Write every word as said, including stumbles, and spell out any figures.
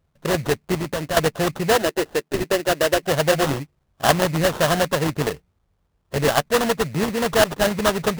ଯେତିକି ଟଙ୍କା ଦେଖାଉଥିଲେ ମୋତେ ସେତିକି ଟଙ୍କା ଦେବାକୁ ହେବ ବୋଲି ଆମେ ଦୁହେଁ ସହମତ ହୋଇଥିଲେ। ଏବେ ଆପଣ ମୋତେ ଦୁଇ ଦିନ ଚାର୍ଜ କାହିଁକି ମାଗୁଛନ୍ତି?